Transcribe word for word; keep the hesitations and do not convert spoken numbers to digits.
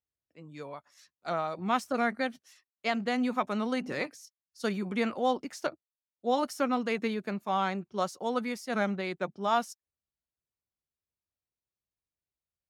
in your uh, master record. And then you have analytics. So you bring all extra, all external data you can find, plus all of your C R M data, plus